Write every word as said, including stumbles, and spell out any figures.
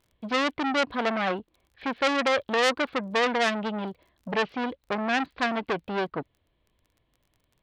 ജയത്തിന്റെ ഫലമായി ഫിഫയുടെ ലോക ഫുട്ബോൾ റാങ്കിങ്ങിൽ ബ്രസീൽ ഒന്നാം സ്ഥാനത്തെത്തിയേക്കും.